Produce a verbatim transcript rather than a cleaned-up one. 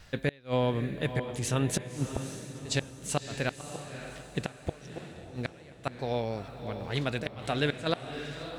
epe edo epe bat izan zen etxeratza atera eta garaiatako, bueno, hainbat eta talde bezala